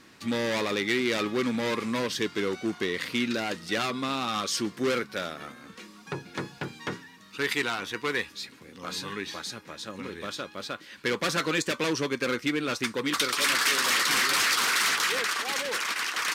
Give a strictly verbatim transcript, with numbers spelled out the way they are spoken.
A la alegría, al buen humor, no se preocupe. Gila llama a su puerta. Soy Gila, ¿se puede? Se puede. Pasa, no, Luis. Pasa, pasa, hombre, pasa, pasa. Pero pasa con este aplauso que te reciben las cinco mil personas que...